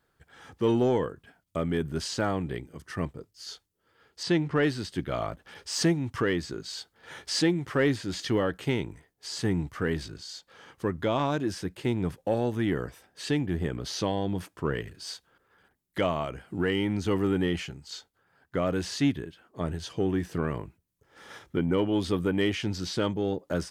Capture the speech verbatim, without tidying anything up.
The Lord amid the sounding of trumpets. Sing praises to God. Sing praises. Sing praises to our King. Sing praises. For God is the King of all the earth. Sing to him a psalm of praise. God reigns over the nations. God is seated on his holy throne. The nobles of the nations assemble as